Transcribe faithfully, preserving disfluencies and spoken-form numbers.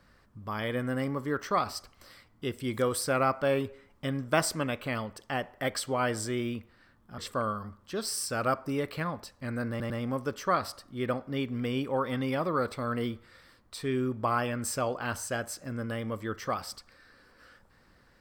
Buy it in the name of your trust. If you go set up a investment account at X Y Z firm, just set up the account in the name of the trust. You don't need me or any other attorney to buy and sell assets in the name of your trust.